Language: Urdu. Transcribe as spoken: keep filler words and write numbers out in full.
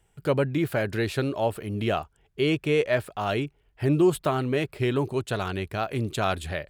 کبڈی فیڈریشن آف انڈیا اے کے ایف آئی ہندوستان میں کھیلوں کو چلانے کا انچارج ہے.